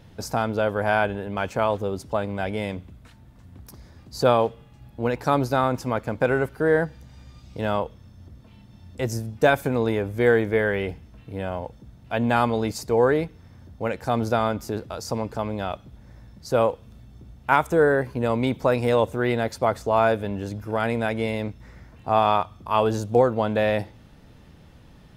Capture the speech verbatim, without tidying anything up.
Best times I ever had in my childhood was playing that game. So when it comes down to my competitive career, you know, it's definitely a very, very, you know, anomaly story when it comes down to uh, someone coming up. So after, you know, me playing Halo three and Xbox Live and just grinding that game, uh, I was just bored one day,